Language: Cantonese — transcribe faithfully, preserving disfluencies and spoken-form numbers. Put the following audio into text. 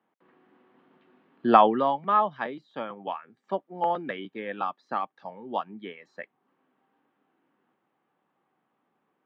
流浪貓喺上環福安里嘅垃圾桶搵野食